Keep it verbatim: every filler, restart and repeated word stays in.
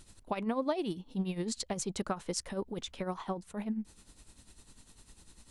Quite an old lady, he mused as he took off his coat, which Carol held for him.